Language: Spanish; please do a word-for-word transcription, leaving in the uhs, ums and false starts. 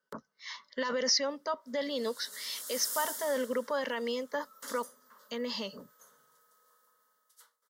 La versión top de Linux es parte del grupo de herramientas Prog N G.